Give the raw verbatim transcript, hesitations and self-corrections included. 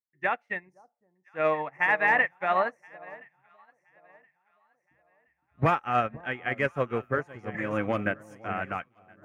productions. So have at it, fellas. Well, uh, I, I guess I'll go first because I'm the only one that's uh, not